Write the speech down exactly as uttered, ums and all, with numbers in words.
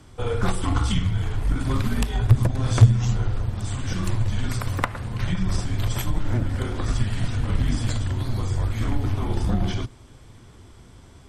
конструктивное предложение полносильное с учетом интересов бизнеса и все привлекает нас технически по бизнесу.